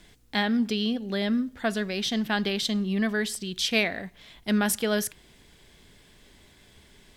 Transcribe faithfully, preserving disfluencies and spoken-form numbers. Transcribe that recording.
M D Limb Preservation Foundation University Chair in Musculoskeletal